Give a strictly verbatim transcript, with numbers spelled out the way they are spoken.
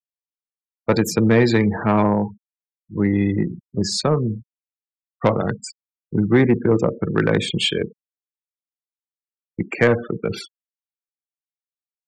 But it's amazing how we, with some products, we really build up a relationship. We care for this.